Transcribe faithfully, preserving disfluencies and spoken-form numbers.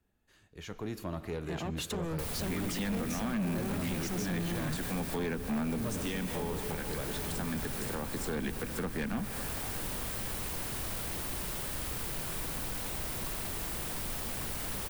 És akkor itt van a kérdés, amit seguir diciendo, ¿no? En la dirección, así como puedo ir tomando más tiempos para que justamente pues trabaje eso de la hipertrofia, ¿no?